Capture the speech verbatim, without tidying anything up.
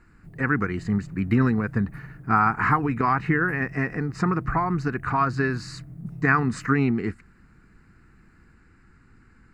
everybody seems to be dealing with, and uh, how we got here, and, and some of the problems that it causes downstream if